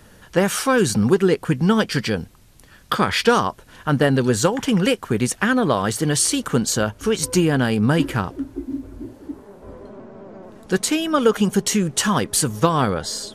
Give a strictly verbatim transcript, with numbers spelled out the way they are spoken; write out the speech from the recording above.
They're frozen with liquid nitrogen, crushed up, and then the resulting liquid is analysed in a sequencer for its D N A makeup. The team are looking for two types of virus.